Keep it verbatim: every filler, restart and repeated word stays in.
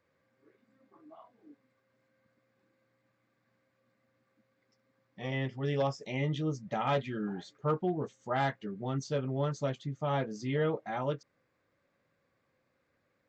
And for the Los Angeles Dodgers, Purple Refractor, one seventy-one slash two fifty, Alex